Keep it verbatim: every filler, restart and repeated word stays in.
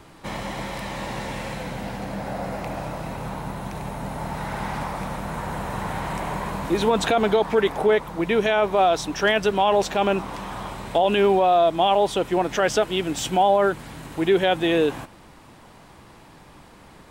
These ones come and go pretty quick. We do have uh, some Transit models coming, all new uh, models, so if you want to try something even smaller, we do have the